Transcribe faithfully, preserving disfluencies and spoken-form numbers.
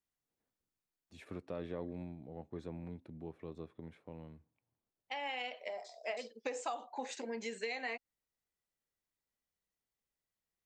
desfrutar de algum, alguma coisa muito boa filosoficamente falando. É, é, é, o pessoal costuma dizer, né?